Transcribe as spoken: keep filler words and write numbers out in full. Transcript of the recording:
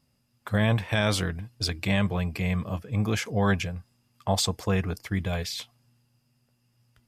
Grand Hazard is a gambling game of English origin, also played with three dice.